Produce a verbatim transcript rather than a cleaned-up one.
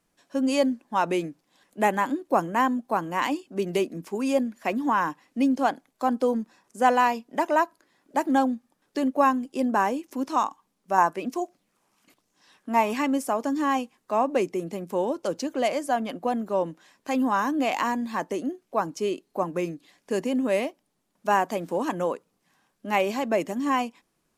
Hưng Yên, Hòa Bình, Đà Nẵng, Quảng Nam, Quảng Ngãi, Bình Định, Phú Yên, Khánh Hòa, Ninh Thuận, Kon Tum, Gia Lai, Đắk Lắk, Đắk Nông, Tuyên Quang, Yên Bái, Phú Thọ và Vĩnh Phúc. Ngày hai mươi sáu tháng hai, có bảy tỉnh, thành phố tổ chức lễ giao nhận quân gồm Thanh Hóa, Nghệ An, Hà Tĩnh, Quảng Trị, Quảng Bình, Thừa Thiên Huế và thành phố Hà Nội. Ngày hai mươi bảy tháng hai,